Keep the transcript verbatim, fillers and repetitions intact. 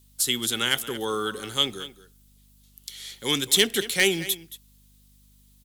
he was an afterward and hungered. And when the tempter came